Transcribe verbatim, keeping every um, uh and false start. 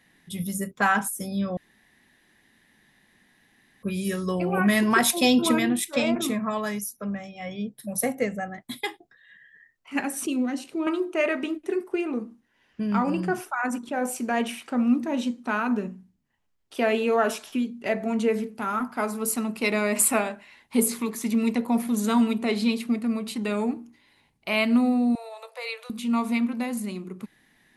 de visitar, assim, o tranquilo, menos, mais quente, menos quente, rola isso também aí, com certeza, né? Assim, eu acho que o ano inteiro é bem tranquilo. A única Uhum. fase que a cidade fica muito agitada, que aí eu acho que é bom de evitar, caso você não queira essa, esse fluxo de muita confusão, muita gente, muita multidão, é no, no período de novembro, dezembro.